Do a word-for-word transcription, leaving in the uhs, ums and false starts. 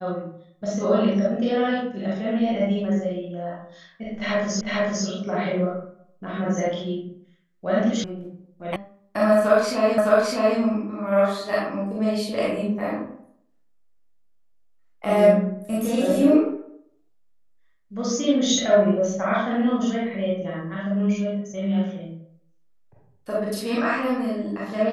أوي. بس بقول لك، طب انت ايه رأيك في الافلام اللي هي القديمة زي اضحك الصورة تطلع حلوة لأحمد زكي؟ ولا انت مش مني ولا؟ انا ما اتفرجتش عليه ما اتفرجتش عليه ما اعرفش، لا ممكن ماليش في القديم فعلا. آه، امم انت ليكي طيب، فيهم؟ بصي مش قوي، بس عارفة منهم شوية حاجات، يعني عارفة منهم شوية اسامي افلام. طب بتشوفيهم احلى من الافلام